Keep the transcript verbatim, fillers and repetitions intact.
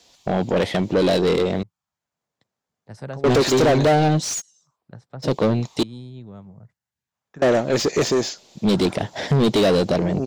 Como por ejemplo la de... Las horas ¿Cómo te extrañas? Las paso contigo, amor. Claro, ese, ese es. Mítica, mítica totalmente.